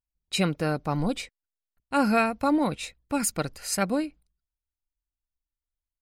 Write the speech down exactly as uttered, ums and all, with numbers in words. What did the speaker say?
«Чем-то помочь?» «Ага, помочь. Паспорт с собой?»